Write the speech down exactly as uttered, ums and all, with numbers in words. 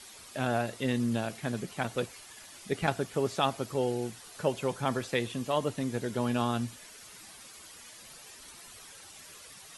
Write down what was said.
uh, in uh, kind of the Catholic, the Catholic philosophical, cultural conversations, all the things that are going on.